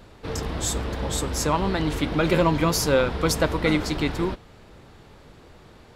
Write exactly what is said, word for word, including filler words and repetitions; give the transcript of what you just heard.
On saute, on saute. C'est vraiment magnifique, malgré l'ambiance euh, post-apocalyptique et tout.